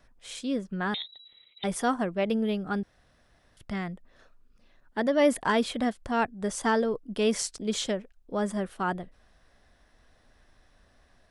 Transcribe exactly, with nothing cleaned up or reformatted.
She is mad. I saw her wedding ring on the left hand. Otherwise, I should have thought the sallow Geistlicher was her father.